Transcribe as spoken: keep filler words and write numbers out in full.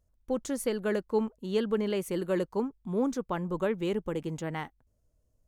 புற்று செல்களுக்கும் இயல்புநிலை செல்களுக்கும் மூன்று பண்புகள் வேறுபடுகின்றன.